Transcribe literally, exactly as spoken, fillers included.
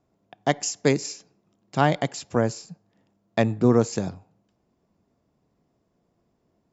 Acexspade Thai Express and Duracell